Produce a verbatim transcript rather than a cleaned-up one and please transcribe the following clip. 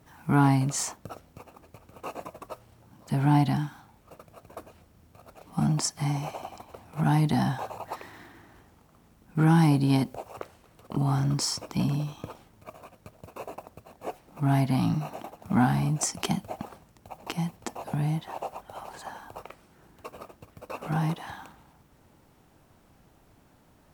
rides. The rider. Once a rider. Ride, yet once the riding rides. Get, get rid of the rider.